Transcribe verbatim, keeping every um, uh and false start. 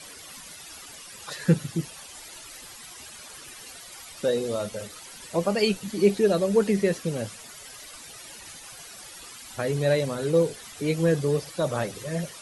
सही बात है। और पता है एक एक चीज बताता हूँ वो टीसीएस की मैं, भाई मेरा ये मान लो एक मेरे दोस्त का भाई है,